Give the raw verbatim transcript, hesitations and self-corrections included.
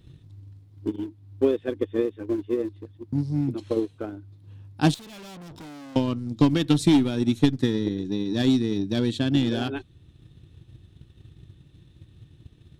y puede ser que se dé esa coincidencia, ¿sí? Uh-huh. No fue buscada. Ayer hablábamos con, con Beto Silva, dirigente de, de, de ahí de, de Avellaneda.